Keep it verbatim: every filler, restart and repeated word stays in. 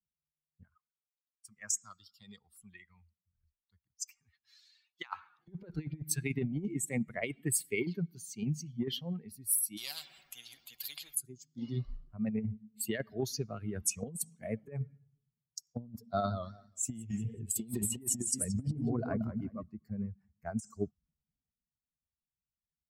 Ja. Zum ersten habe ich keine Offenlegung. Da gibt's keine. Ja, Hypertriglyceridämie ist ein breites Feld und das sehen Sie hier schon. Es ist sehr, die, die Triglyceridspiegel haben eine sehr große Variationsbreite. Und äh, Sie sehen, dass hier ist zwei Millimol angegeben, aber die können ganz grob